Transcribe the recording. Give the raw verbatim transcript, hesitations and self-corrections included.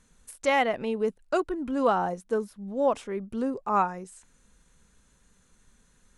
stared at me with open blue eyes, those watery blue eyes.